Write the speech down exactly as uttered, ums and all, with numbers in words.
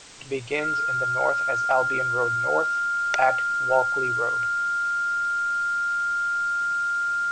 It begins in the north as Albion Road North at Walkley Road.